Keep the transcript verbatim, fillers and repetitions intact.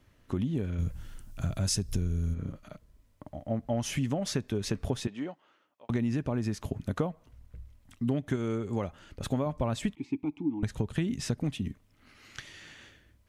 colis euh, à, à cette, euh, en, en suivant cette, cette procédure organisée par les escrocs, d'accord ? Donc euh, voilà, parce qu'on va voir par la suite que c'est pas tout dans l'escroquerie, ça continue.